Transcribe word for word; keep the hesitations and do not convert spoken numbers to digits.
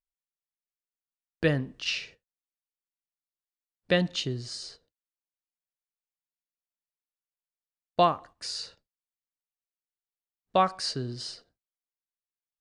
bench, benches, box, boxes,